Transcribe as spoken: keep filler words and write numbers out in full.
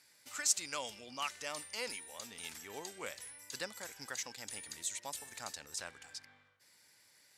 Kristi Noem will knock down anyone in your way. The Democratic Congressional Campaign Committee is responsible for the content of this advertising.